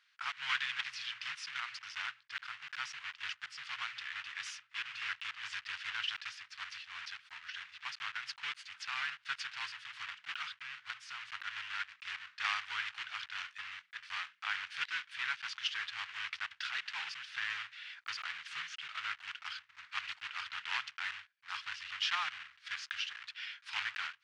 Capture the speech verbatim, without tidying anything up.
haben heute die medizinischen Dienste, wir haben es gesagt, der Krankenkassen und ihr Spitzenverband, der M D S, eben die Ergebnisse der Fehlerstatistik zwanzig neunzehn vorgestellt. Ich mache es mal ganz kurz, die Zahlen, vierzehntausendfünfhundert Gutachten hat es da im vergangenen Jahr gegeben. Da wollen die Gutachter in etwa einem Viertel Fehler festgestellt haben und in knapp dreitausend Fällen, also einem Fünftel aller Gutachten, haben die Gutachter dort einen nachweislichen Schaden festgestellt. Frau Hecker,